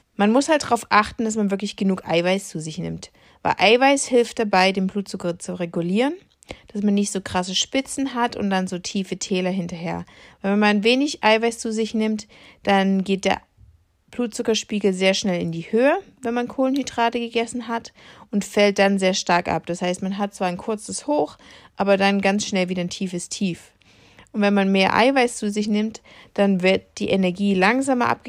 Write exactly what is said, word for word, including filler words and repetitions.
Man muss halt darauf achten, dass man wirklich genug Eiweiß zu sich nimmt, weil Eiweiß hilft dabei, den Blutzucker zu regulieren, dass man nicht so krasse Spitzen hat und dann so tiefe Täler hinterher. Weil wenn man wenig Eiweiß zu sich nimmt, dann geht der Blutzuckerspiegel sehr schnell in die Höhe, wenn man Kohlenhydrate gegessen hat und fällt dann sehr stark ab. Das heißt, man hat zwar ein kurzes Hoch, aber dann ganz schnell wieder ein tiefes Tief. Und wenn man mehr Eiweiß zu sich nimmt, dann wird die Energie langsamer abgegeben